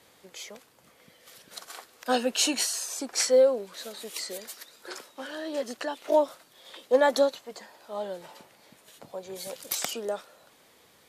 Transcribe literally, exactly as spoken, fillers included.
Fonction. Avec succès ou sans succès. Oh là, il y a d'autres là, pro. Il y en a d'autres, putain. Oh là là. Prends celui-là.